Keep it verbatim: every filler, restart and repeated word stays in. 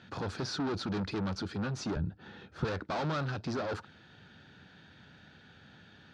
Professur zu dem Thema zu finanzieren. Freek Baumann hat diese Aufgabe